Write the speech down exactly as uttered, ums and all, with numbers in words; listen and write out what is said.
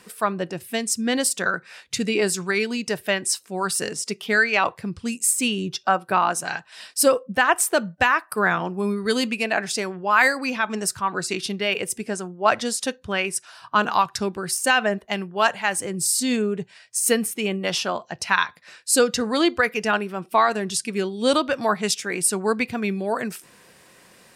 from the defense minister to the Israeli defense forces to carry out complete siege of Gaza. So that's the background when we really begin to understand why are we having this conversation today. It's because of what just took place on October seventh and what has ensued since the initial attack. So to really break it down even farther and just give you a little bit more history, so we're becoming more informed